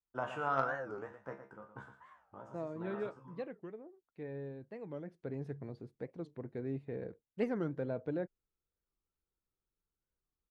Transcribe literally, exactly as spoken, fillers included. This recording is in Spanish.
La ayuda del espectro. No, esa sí es No, una yo, yo, graciosa. yo recuerdo que tengo mala experiencia con los espectros porque dije, precisamente la pelea